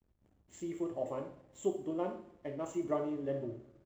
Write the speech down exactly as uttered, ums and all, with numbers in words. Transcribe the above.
Seafood Hor Fun Soup Tulang and Nasi Briyani Lembu